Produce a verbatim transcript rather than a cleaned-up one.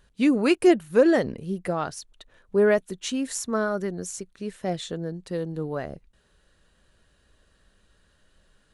"You wicked villain," he gasped, whereat the chief smiled in a sickly fashion and turned away.